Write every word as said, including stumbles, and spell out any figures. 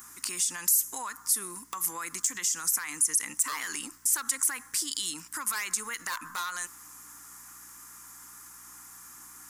education and sport to avoid the traditional sciences entirely. Subjects like P E provide you with that balance.